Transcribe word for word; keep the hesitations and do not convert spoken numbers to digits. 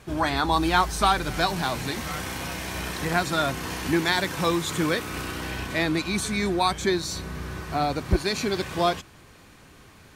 ram on the outside of the bell housing. It has a pneumatic hose to it, and the E C U watches uh, the position of the clutch.